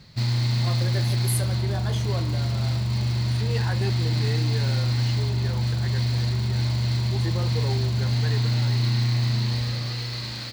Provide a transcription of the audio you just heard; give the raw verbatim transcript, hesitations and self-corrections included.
اه طب انت بتحب السمك يبقى مشوي ولا؟ في حاجات من اللي هي مشوية وفي حاجات مقلية، وفي برضه لو جمبري بقى